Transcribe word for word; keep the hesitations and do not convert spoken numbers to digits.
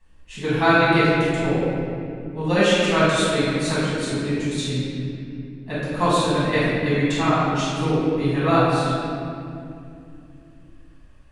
She could hardly get him to talk, although she tried to speak on subjects that would interest him, at the cost of an effort every time which she thought would be her last.